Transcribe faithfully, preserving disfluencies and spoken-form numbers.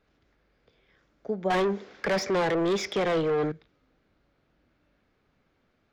кубань красноармейский район